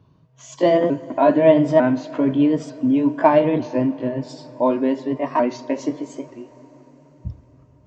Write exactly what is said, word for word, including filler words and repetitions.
Still, other enzymes produce new chiral centers, always with a high specificity.